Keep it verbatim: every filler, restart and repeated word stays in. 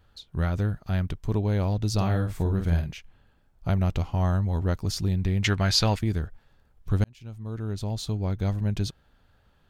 Rather, I am to put away all desire for revenge. I am not to harm or recklessly endanger myself either. Prevention of murder is also why government is